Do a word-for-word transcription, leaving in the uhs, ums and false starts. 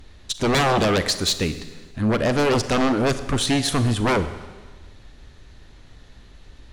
The Lord directs the state, and whatever is done on earth proceeds from his will.